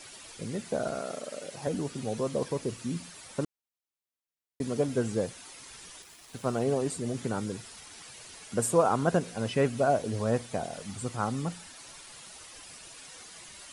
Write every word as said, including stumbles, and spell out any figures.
ان انت حلو في الموضوع ده وشاطر فيه في المجال ده ازاي. شوف انا ايه ناقصني ممكن اعمله. بس هو عامه انا شايف بقى الهوايات ك- بصفه عامه